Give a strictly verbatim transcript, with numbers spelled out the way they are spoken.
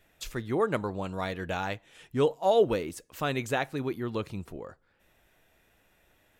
for your number one ride or die, you'll always find exactly what you're looking for.